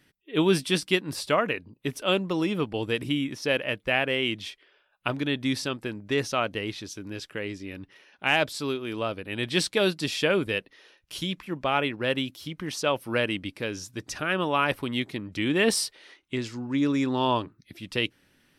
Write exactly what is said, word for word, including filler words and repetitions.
it was just getting started. It's unbelievable that he said at that age, I'm going to do something this audacious and this crazy, and I absolutely love it. And it just goes to show that keep your body ready, keep yourself ready, because the time of life when you can do this is really long if you take